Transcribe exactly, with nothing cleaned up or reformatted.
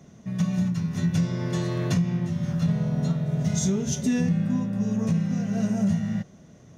そして心から